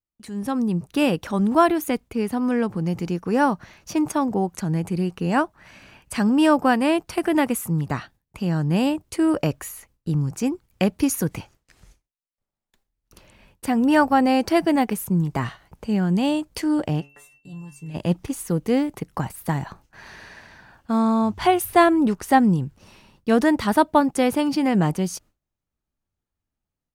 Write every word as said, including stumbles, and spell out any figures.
준섭님께 견과류 세트 선물로 보내드리고요. 신청곡 전해드릴게요. 장미여관의 퇴근하겠습니다. 태연의 투 엑스, 이무진 에피소드. 장미여관의 퇴근하겠습니다. 태연의 투 엑스, 이무진의 에피소드 듣고 왔어요. 어, 팔삼육삼 님, 여든다섯 번째 생신을 맞으시